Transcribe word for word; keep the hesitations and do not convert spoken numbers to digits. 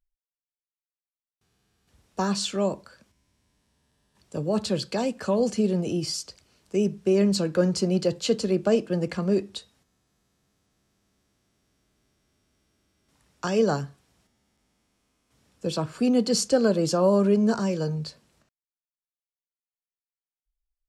Bass Rock. The water's gey cauld here in the east. They bairns are going to need a chittery bite when they come out. Islay. There's a wheen of distilleries all round the island.